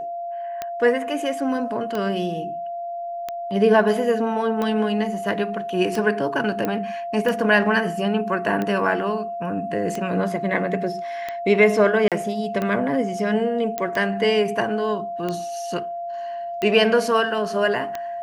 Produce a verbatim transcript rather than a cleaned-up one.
Pues es que sí es un buen punto y, y digo, a veces es muy, muy, muy necesario porque sobre todo cuando también necesitas tomar alguna decisión importante o algo, como te decimos, no sé, finalmente pues vives solo y así, y tomar una decisión importante estando pues so- viviendo solo o sola.